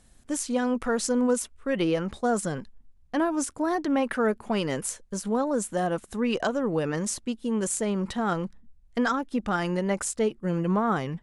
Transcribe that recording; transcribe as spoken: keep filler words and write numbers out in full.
This young person was pretty and pleasant, and I was glad to make her acquaintance, as well as that of three other women speaking the same tongue and occupying the next stateroom to mine.